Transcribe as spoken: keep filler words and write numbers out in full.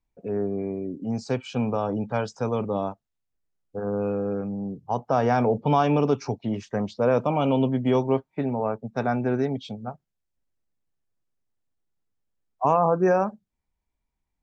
E, Inception'da, Interstellar'da, e, hatta yani Oppenheimer'ı da çok iyi işlemişler. Evet ama hani onu bir biyografi filmi olarak nitelendirdiğim için ben. Aa hadi ya.